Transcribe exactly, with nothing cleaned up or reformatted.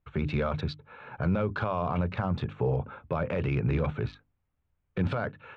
graffiti artist, and no car unaccounted for by Eddie in the office. In fact,